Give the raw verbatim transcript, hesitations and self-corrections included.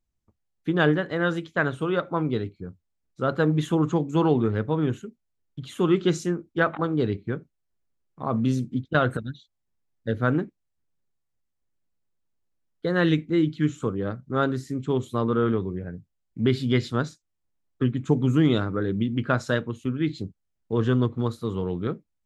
Finalden en az iki tane soru yapmam gerekiyor. Zaten bir soru çok zor oluyor, yapamıyorsun. İki soruyu kesin yapman gerekiyor. Abi biz iki arkadaş. Efendim? Genellikle iki üç soru ya. Mühendisliğin çoğu sınavları öyle olur yani. Beşi geçmez. Çünkü çok uzun ya, böyle bir, birkaç sayfa sürdüğü için hocanın okuması da zor oluyor.